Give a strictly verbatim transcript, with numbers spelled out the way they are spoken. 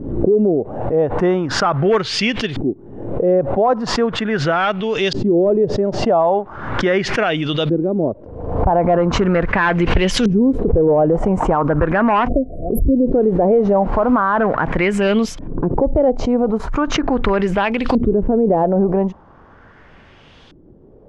como é, tem sabor cítrico, é, pode ser utilizado esse óleo essencial que é extraído da bergamota. Para garantir mercado e preço justo pelo óleo essencial da bergamota, os produtores da região formaram, há três anos, a Cooperativa dos Fruticultores da Agricultura Familiar no Rio Grande do Sul.